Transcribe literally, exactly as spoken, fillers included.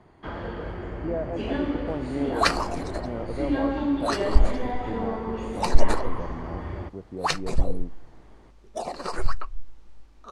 Yeah, and at this point here, you know, available with the idea of